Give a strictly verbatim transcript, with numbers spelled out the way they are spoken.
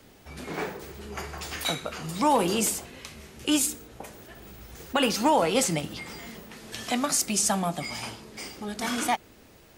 Oh, but Roy's... he's... well, he's Roy, isn't he? There must be some other way. Well, I don't know that...